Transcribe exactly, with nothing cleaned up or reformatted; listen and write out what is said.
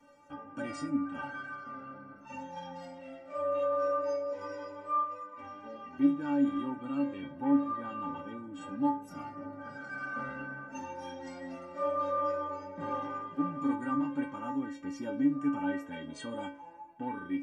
presenta Vida y obra de Wolfgang Amadeus Mozart. Un programa preparado especialmente para esta emisora por